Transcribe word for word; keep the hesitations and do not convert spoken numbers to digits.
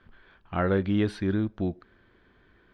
அழகிய சிறு பூ